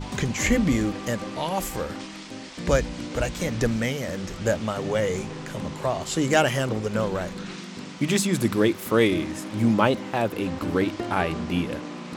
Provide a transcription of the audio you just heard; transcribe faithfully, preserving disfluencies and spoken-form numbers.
contribute and offer, but but I can't demand that my way come across. So you got to handle the no right. You just used a great phrase. You might have a great idea.